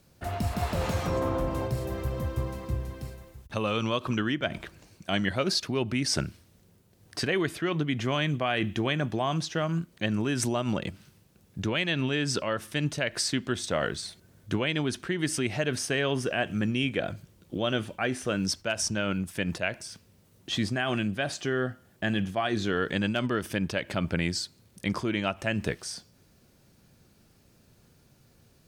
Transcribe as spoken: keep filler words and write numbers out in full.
Hello and welcome to Rebank. I'm your host, Will Beeson. Today we're thrilled to be joined by Dwayna Blomstrom and Liz Lumley. Dwayna and Liz are fintech superstars. Dwayna was previously head of sales at Meniga, one of Iceland's best-known fintechs. She's now an investor and advisor in a number of fintech companies, including Authentics.